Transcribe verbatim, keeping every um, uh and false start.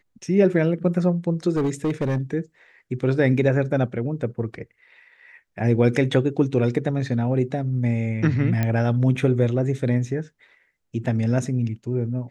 Sí, al final de cuentas son puntos de vista diferentes y por eso también quería hacerte la pregunta, porque al igual que el choque cultural que te mencionaba ahorita, me, Ujú. me agrada mucho el ver las diferencias y también las similitudes, ¿no?